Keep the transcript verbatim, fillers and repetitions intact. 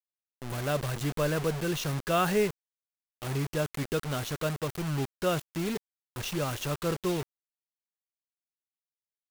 मला भाजीपाल्याबद्दल शंका आहे आणि त्या कीटकनाशकांपासून मुक्त असतील अशी आशा करतो.